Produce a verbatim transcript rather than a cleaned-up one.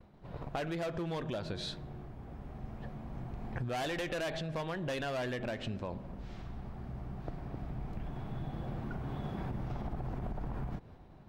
and we have two more classes. Validator action form and Dyna validator action form.